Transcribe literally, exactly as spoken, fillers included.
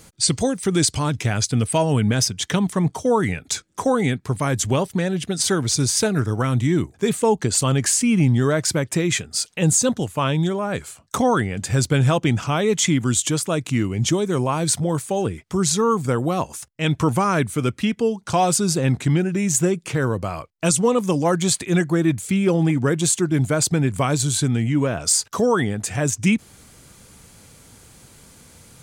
Support for this podcast and the following message come from Corient. Corient provides wealth management services centered around you. They focus on exceeding your expectations and simplifying your life. Corient has been helping high achievers just like you enjoy their lives more fully, preserve their wealth, and provide for the people, causes, and communities they care about. As one of the largest integrated fee-only registered investment advisors in the U S, Corient has deep